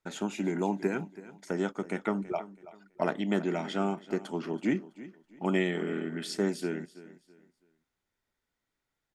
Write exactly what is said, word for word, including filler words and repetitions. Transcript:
Action sur le long terme, c'est-à-dire que quelqu'un, là, voilà, il met de l'argent peut-être aujourd'hui. On est euh, le seize,